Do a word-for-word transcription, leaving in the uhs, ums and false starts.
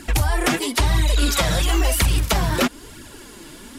Puedo arrodillar y te doy un besito.